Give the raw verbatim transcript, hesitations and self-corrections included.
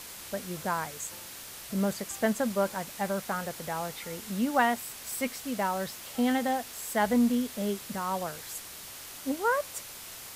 But you guys, the most expensive book I've ever found at the Dollar Tree, U S sixty dollars, Canada seventy-eight dollars. What?